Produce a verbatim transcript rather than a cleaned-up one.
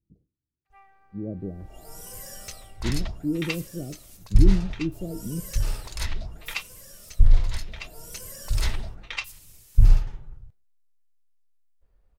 You are blessed. Do not fear their threats. Do not be frightened.